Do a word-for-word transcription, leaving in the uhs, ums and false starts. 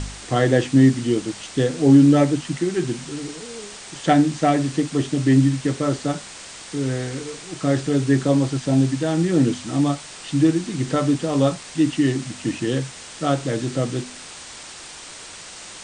paylaşmayı biliyorduk. İşte oyunlarda çünkü öyledir. Sen sadece tek başına bencillik yaparsan e, o karşı taraf zevk almasa senle bir daha niye oynasın? Ama şimdi öyle değil ki, tableti alan geçiyor bir köşeye, saatlerce tablet